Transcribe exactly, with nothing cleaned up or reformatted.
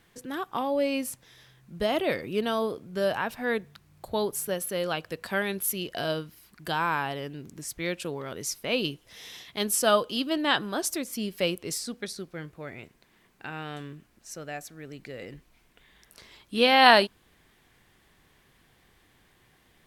It's not always better. You know, the I've heard quotes that say like the currency of God and the spiritual world is faith. And so even that mustard seed faith is super, super important. Um, so that's really good. Yeah.